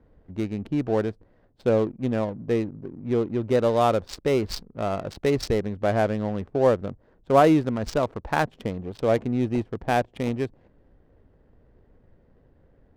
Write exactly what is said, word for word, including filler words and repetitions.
gigging keyboardist. So you know they you'll you'll get a lot of space uh, space savings by having only four of them. So I use them myself for patch changes. So I can use these for patch changes.